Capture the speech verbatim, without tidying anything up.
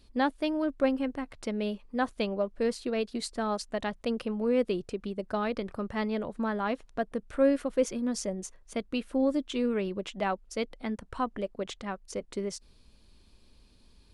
Nothing will bring him back to me, nothing will persuade you stars that I think him worthy to be the guide and companion of my life, but the proof of his innocence, set before the jury which doubts it, and the public which doubts it to this